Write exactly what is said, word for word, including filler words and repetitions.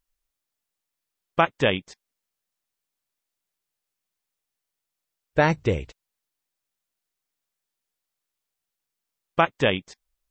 Backdate. Backdate. Backdate.